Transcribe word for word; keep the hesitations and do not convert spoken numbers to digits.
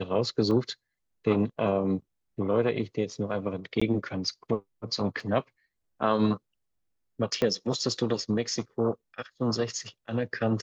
rausgesucht, den ähm, läutere ich dir jetzt noch einfach entgegen, ganz kurz und knapp. Ähm, Matthias, wusstest du, dass Mexiko achtundsechzig anerkannte